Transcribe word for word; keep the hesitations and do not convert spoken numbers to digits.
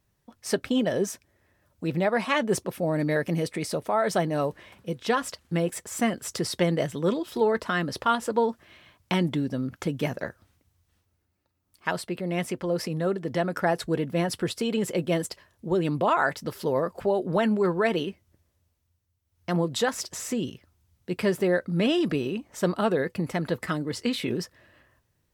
subpoenas. We've never had this before in American history, so far as I know. It just makes sense to spend as little floor time as possible and do them together. House Speaker Nancy Pelosi noted the Democrats would advance proceedings against William Barr to the floor, quote, when we're ready, and we'll just see, because there may be some other contempt of Congress issues